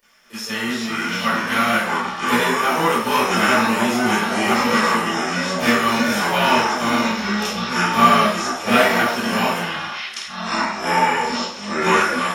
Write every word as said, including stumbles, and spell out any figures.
It's the same shit, part of God. And I wrote a book, I don't know who it is, and um, it's called um, uh, Black After the Altar.